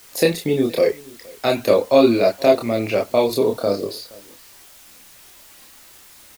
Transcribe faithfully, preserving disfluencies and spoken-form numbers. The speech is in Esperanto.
Cent minutoj antaŭ ol la tagmanĝa paŭzo okazos.